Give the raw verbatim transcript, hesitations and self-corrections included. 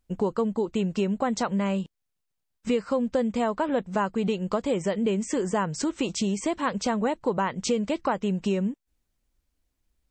của công cụ tìm kiếm quan trọng này. Việc không tuân theo các luật và quy định có thể dẫn đến sự giảm sút vị trí xếp hạng trang web của bạn trên kết quả tìm kiếm.